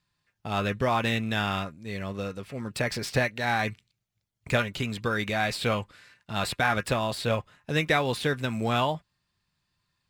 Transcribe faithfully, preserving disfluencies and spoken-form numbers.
Uh, they brought in, uh, you know, the, the former Texas Tech guy, kind of Kingsbury guy, so uh, Spavital. So I think that will serve them well.